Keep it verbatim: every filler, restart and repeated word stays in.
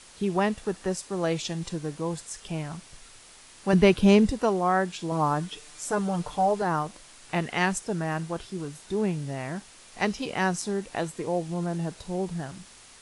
he went with this relation to the ghost's camp. When they came to the large lodge, someone called out and asked the man what he was doing there, and he answered as the old woman had told him.